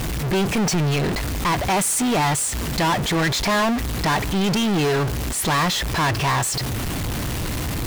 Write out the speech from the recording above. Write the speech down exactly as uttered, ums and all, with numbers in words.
Be continued at scs.georgetown.edu slash podcast.